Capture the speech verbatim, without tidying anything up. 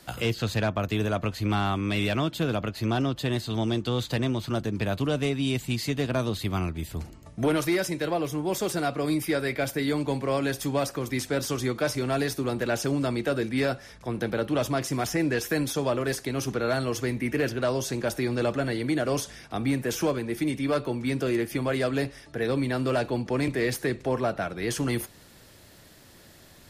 Eso será a partir de la próxima medianoche, de la próxima noche. En estos momentos tenemos una temperatura de diecisiete grados, Iván Albizu. Buenos días. Intervalos nubosos en la provincia de Castellón con probables chubascos dispersos y ocasionales durante la segunda mitad del día, con temperaturas máximas en descenso, valores que no superarán los veintitrés grados en Castellón de la Plana y en Vinarós. Ambiente suave en definitiva, con viento de dirección variable, predominando la componente este por la tarde. Es una inf-